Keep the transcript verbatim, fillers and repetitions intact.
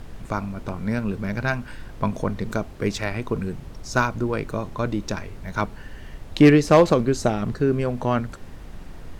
ฟังมาต่อเนื่องหรือแม้กระทั่งบางคนถึงกับไปแชร์ให้คนอื่นทราบด้วยก็ก็ดีใจนะครับ Key Result สองจุดสาม คือมีองค์กร